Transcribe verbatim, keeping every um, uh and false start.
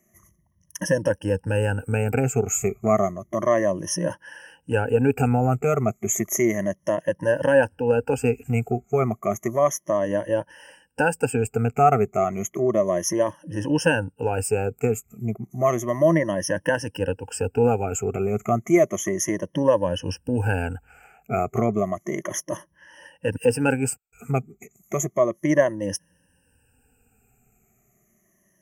sen takia, että meidän, meidän resurssivarannot on rajallisia. Ja, ja nythän me ollaan törmätty sit siihen, että, että ne rajat tulee tosi niin kuin voimakkaasti vastaan ja, ja tästä syystä me tarvitaan just uudenlaisia, siis useinlaisia ja tietysti niin kuin mahdollisimman moninaisia käsikirjoituksia tulevaisuudelle, jotka on tietoisia siitä tulevaisuuspuheen ää, problematiikasta. Et esimerkiksi mä tosi paljon pidän niistä